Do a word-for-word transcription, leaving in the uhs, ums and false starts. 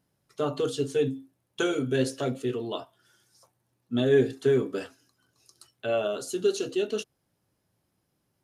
بتاعت säga tövbe estagfirullah. Med ö, tövbe. Uh, Sljedeća tjeta